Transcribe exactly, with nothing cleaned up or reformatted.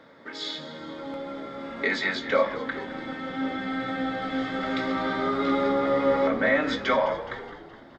Is his dog. A man's dog